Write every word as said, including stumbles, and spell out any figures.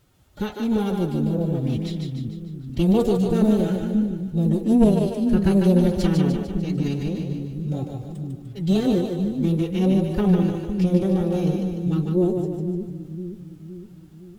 ka imadho gimoro mamit timotho gi ngamia mondo ing'e kaka ngima chalo e gwenge moko. Diani bende en kama kembe mang'eny mag wuoth